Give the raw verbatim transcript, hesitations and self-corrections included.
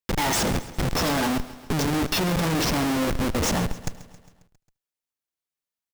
acid, chloride, is a repeated family of the